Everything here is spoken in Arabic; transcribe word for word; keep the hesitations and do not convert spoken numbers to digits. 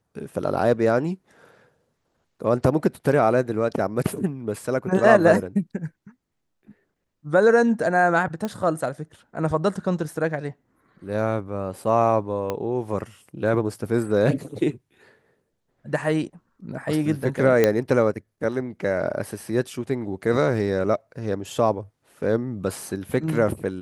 في الالعاب يعني. هو انت ممكن تتريق عليا دلوقتي عامه بس انا كنت لا بلعب لا. فالورانت. فالورنت انا ما حبيتهاش خالص على فكره، انا فضلت كونتر سترايك عليه. لعبه صعبه اوفر، لعبه مستفزه يعني. ده حقيقي، ده حقيقي اصل جدا الفكره كمان. يعني انت لو هتتكلم كاساسيات شوتينج وكده، هي لا هي مش صعبه فاهم، بس الفكره امم في